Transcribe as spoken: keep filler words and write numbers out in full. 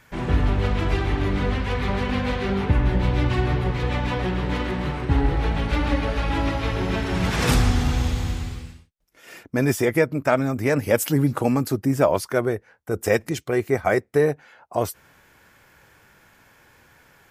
Meine sehr geehrten Damen und Herren, herzlich willkommen zu dieser Ausgabe der Zeitgespräche. Heute aus